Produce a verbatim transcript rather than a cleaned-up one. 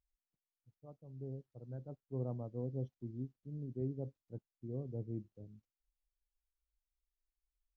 Això també permet als programadors escollir quin nivell d'abstracció desitgen.